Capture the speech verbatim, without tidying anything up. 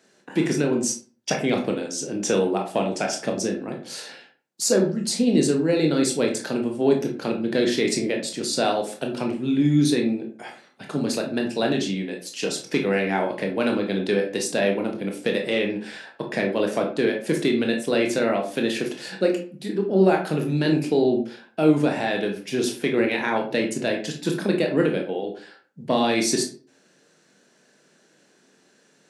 because no one's checking up on us until that final test comes in, right? So routine is a really nice way to kind of avoid the kind of negotiating against yourself and kind of losing like almost like mental energy units, just figuring out, okay, when am I going to do it this day? When am I going to fit it in? Okay, well, if I do it fifteen minutes later, I'll finish it. Like do all that kind of mental overhead of just figuring it out day to day, just, just kind of get rid of it all by system.